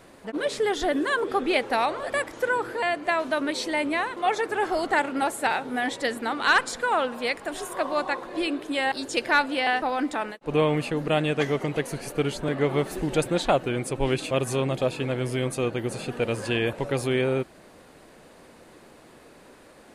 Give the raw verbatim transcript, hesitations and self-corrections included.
Myślę, że nam, kobietom, tak trochę dał do myślenia, może trochę utarł nosa mężczyznom, aczkolwiek to wszystko było tak pięknie i ciekawie połączone. Podobało mi się ubranie tego kontekstu historycznego we współczesne szaty, więc opowieść bardzo na czasie i nawiązująca do tego, co się teraz dzieje, pokazuje